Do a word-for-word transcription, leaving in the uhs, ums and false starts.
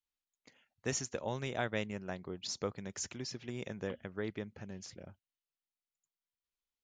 This is the only Iranian language spoken exclusively in the Arabian Peninsula.